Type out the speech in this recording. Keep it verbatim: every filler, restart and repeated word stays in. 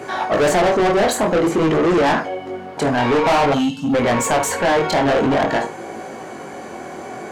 Oke sahabat vlogger, sampai di sini dulu ya. Jangan lupa like, comment, dan subscribe channel ini agar